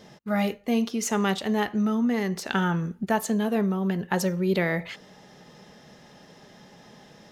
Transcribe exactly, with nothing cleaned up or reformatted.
Right. Thank you so much. And that moment, um, that's another moment as a reader